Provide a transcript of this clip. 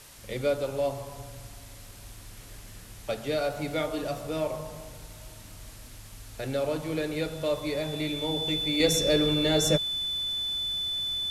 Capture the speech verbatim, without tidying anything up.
عباد الله، قد جاء في بعض الأخبار أن رجلا يبقى في أهل الموقف يسأل الناس